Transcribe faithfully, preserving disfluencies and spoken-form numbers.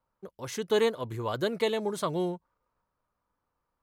अशे तरेन अभिवादन केलें म्हूण सांगूं!